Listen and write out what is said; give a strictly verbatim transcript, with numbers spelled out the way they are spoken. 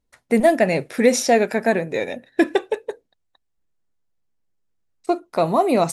で、なんかね、プレッシャーがかかるんだよね。そっか、マミは